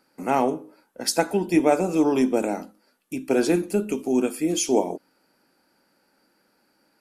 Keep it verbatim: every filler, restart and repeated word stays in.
La nau està cultivada d'oliverar i presenta topografia suau.